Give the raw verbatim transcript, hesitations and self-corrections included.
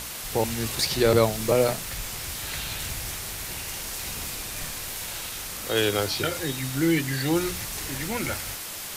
pour emmener tout ce qu'il y avait en bas là. Ouais, là, c'est... Et du bleu et du jaune, et du monde là.